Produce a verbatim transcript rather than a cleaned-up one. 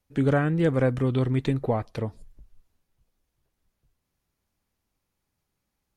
più grandi avrebbero dormito in quattro.